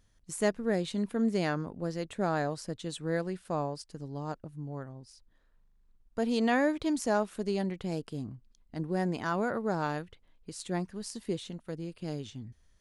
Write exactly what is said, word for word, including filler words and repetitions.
The separation from them was a trial such as rarely falls to the lot of mortals. But he nerved himself for the undertaking, and when the hour arrived, his strength was sufficient for the occasion.